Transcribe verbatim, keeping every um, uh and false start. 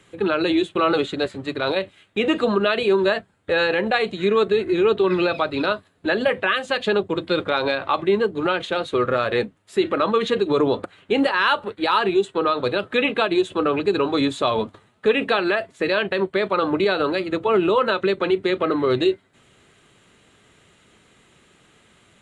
நல்ல யூஸ்ஃபுல்லான விஷயம் தான் செஞ்சுக்கிறாங்க. இதுக்கு முன்னாடி இவங்க ரெண்டாயிரத்தி இருபது இருபத்தி ஒண்ணுல பாத்தீங்கன்னா நல்ல டிரான்சாக்ஷனை கொடுத்துருக்காங்க அப்படின்னு குணால் ஷா சொல்றாரு. சரி, இப்ப நம்ம விஷயத்துக்கு வருவோம். இந்த ஆப் யார் யூஸ் பண்ணுவாங்க பாத்தீங்கன்னா கிரெடிட் கார்டு யூஸ் பண்றவங்களுக்கு இது ரொம்ப யூஸ் ஆகும். கிரெடிட் கார்டில் சரியான டைம் பே பண்ண முடியாதவங்க இது போல லோன் அப்ளை பண்ணி பே பண்ணும்பொழுது